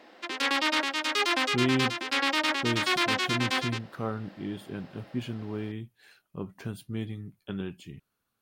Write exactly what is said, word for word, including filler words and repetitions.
Grid-based alternating current is an efficient way of transmitting energy.